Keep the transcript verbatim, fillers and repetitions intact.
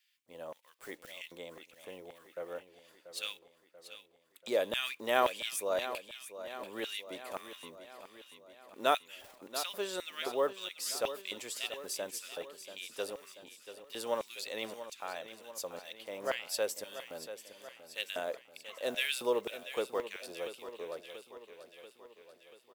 you know, or pre pre game Infinity War or whatever. So so yeah, now now he's like really become not selfish isn't the right word, but like self-interested in the sense that like he doesn't he doesn't want to lose any more time than something that King says to him, and uh, and there's a little bit of quip where he's like like